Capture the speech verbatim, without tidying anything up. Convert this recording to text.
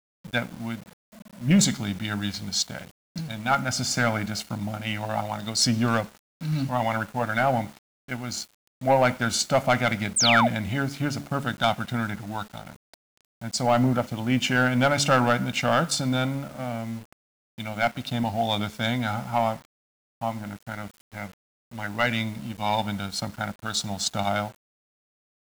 that would musically be a reason to stay, mm-hmm. and not necessarily just for money or I want to go see Europe mm-hmm. or I want to record an album. It was more like there's stuff I got to get done, and here's here's a perfect opportunity to work on it. And so I moved up to the lead chair, and then I started writing the charts, and then um, you know that became a whole other thing. Uh, how, I, how I'm going to kind of have my writing evolve into some kind of personal style.